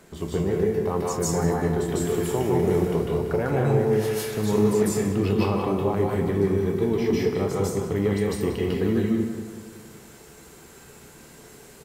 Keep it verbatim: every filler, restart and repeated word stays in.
Зупинити танці має бути стосовно і готові окремо. В цьому році дуже багато уваги приділили для того, щоб якраз на підприємствах, які надають